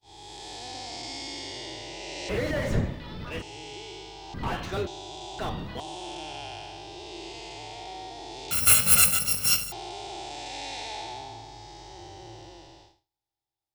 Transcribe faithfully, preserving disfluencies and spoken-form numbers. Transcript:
आजकल का